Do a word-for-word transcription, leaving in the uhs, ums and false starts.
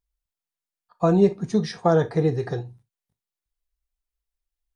Xaniyek biçûk ji xwe re kirî dikin.